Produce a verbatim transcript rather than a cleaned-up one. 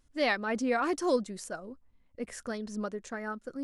"There, my dear, I told you so," exclaimed his mother triumphantly.